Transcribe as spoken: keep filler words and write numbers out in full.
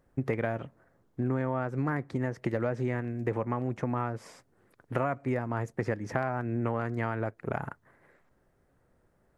integrar nuevas máquinas que ya lo hacían de forma mucho más rápida, más especializada, no dañaban la, la,